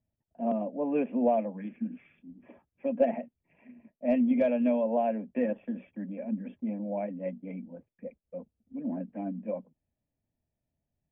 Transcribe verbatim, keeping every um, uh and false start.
Uh, well, there's a lot of reasons for that. And you got to know a lot of past history to understand why that gate was picked. But we don't have time to talk about it.